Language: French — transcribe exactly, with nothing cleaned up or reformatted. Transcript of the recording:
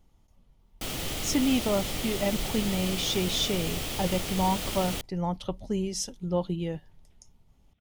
Ce livre fut imprimé chez Chez avec l'encre de l'entreprise Lorieux.